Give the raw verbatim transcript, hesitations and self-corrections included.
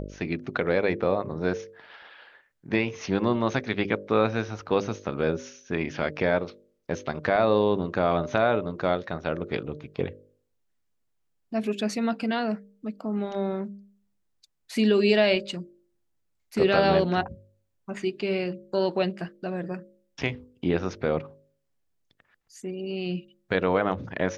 seguir tu carrera y todo. Entonces, de, ahí, si uno no sacrifica todas esas cosas, tal vez sí, se va a quedar estancado, nunca va a avanzar, nunca va a alcanzar lo que, lo que quiere. La frustración más que nada, es como si lo hubiera hecho, si hubiera dado más. Totalmente. Así que todo cuenta, la verdad. Sí, y eso es peor. Sí. Pero bueno, es